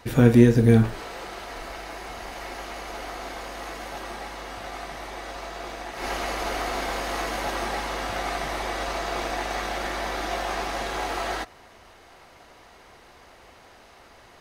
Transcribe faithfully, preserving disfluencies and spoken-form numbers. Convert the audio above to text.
Five years ago.